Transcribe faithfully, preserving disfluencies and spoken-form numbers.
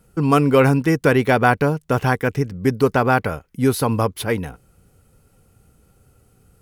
मनगढन्ते तरिकाबाट तथाकथित विद्वताबाट यो सम्भव छैन।